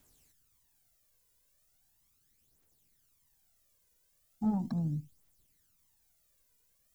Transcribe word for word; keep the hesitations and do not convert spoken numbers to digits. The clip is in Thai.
อืมอืม